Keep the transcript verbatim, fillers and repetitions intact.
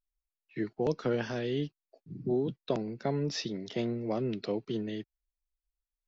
如果佢喺古洞金錢徑搵唔到便利店